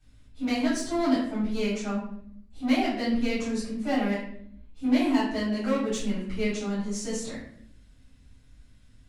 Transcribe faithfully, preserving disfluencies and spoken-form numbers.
He may have stolen it from Pietro. He may have been Pietro's confederate. He may have been the go-between of Pietro and his sister.